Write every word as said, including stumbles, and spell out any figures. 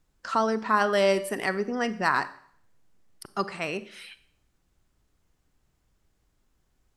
color palettes and everything like that. Okay.